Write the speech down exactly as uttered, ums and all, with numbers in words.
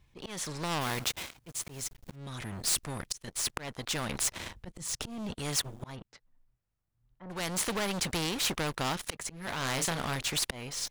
It is large. It's these modern sports that spread the joints, but the skin is white. And when's the wedding to be? She broke off, fixing her eyes on Archer's face.